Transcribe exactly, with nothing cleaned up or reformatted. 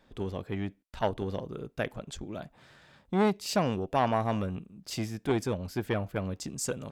多少可以去套多少的贷款出来。因为像我爸妈他们其实对这种是非常非常的谨慎哦，